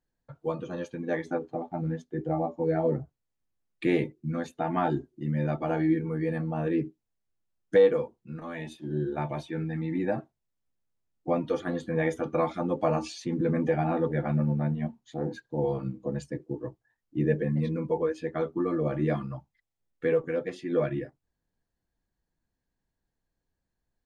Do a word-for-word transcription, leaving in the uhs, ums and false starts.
¿cuántos años tendría que estar trabajando en este trabajo de ahora? Que no está mal y me da para vivir muy bien en Madrid, pero no es la pasión de mi vida. ¿Cuántos años tendría que estar trabajando para simplemente ganar lo que gano en un año, ¿sabes? Con, con este curro. Y dependiendo un poco de ese cálculo, lo haría o no. Pero creo que sí lo haría.